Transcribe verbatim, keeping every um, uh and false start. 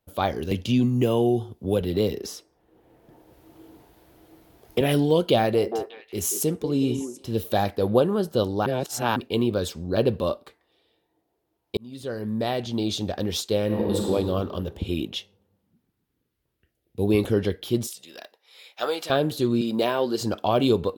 fire? Like, do you know what it is? And I look at it as simply to the fact that when was the last time any of us read a book and used our imagination to understand what was going on on the page? But we encourage our kids to do that. How many times do we now listen to audiobooks